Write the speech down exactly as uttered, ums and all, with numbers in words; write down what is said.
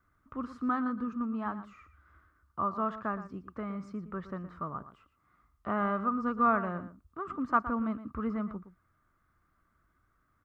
por semana dos nomeados aos Oscars e que têm sido bastante falados. Uh, vamos agora, vamos começar pelo menos, por exemplo,